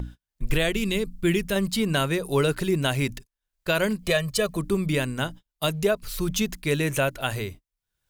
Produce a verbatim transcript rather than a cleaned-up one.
ग्रॅडीने पीडितांची नावे ओळखली नाहीत कारण त्यांच्या कुटुंबियांना अद्याप सूचित केले जात आहे.